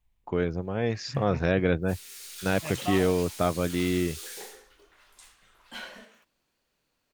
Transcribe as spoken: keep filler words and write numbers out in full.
coisa, mas são as regras, né? Na época Faz que parte. eu tava ali